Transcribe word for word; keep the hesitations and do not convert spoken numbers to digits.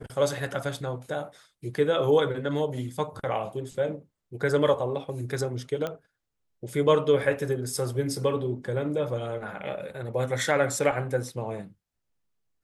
خلاص احنا اتقفشنا وبتاع وكده، هو انما هو بيفكر على طول، فاهم؟ وكذا مره طلعهم من كذا مشكله. وفي برضه حته السسبنس برضه والكلام ده، فانا انا برشح لك الصراحه ان انت تسمعه يعني.